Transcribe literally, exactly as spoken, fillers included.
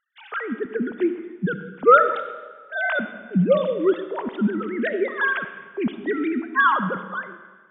Your responsibility is to leave out the fight.